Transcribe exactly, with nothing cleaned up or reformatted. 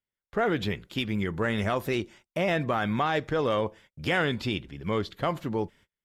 Prevagen, keeping your brain healthy, and by MyPillow, guaranteed to be the most comfortable.